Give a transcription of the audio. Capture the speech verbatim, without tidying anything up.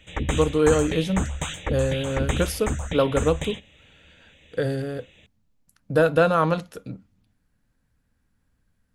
برضو اي اي ايجنت كرسر لو جربته. آه، ده ده انا عملت